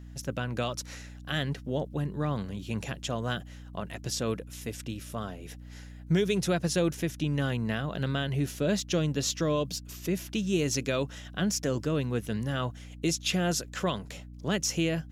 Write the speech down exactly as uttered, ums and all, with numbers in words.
Mister Bangott, and what went wrong. You can catch all that on episode fifty-five. Moving to episode fifty-nine now, and a man who first joined the Strawbs fifty years ago and still going with them now is Chas Cronk. Let's hear